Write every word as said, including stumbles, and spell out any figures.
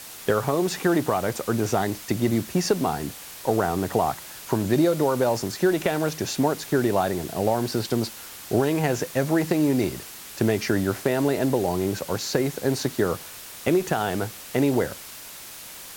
Their home security products are designed to give you peace of mind around the clock. From video doorbells and security cameras to smart security lighting and alarm systems, Ring has everything you need to make sure your family and belongings are safe and secure anytime, anywhere.